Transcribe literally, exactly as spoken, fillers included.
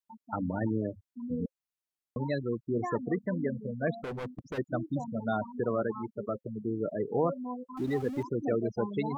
Амания. У меня зовут Юрий Сапрыкин, я напоминаю, что вы можете писать нам письма на первородист собака медуза точка ай о или записывать аудиосообщения